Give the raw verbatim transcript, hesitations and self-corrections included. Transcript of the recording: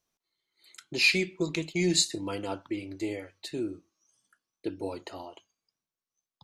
The sheep will get used to my not being there, too, the boy thought.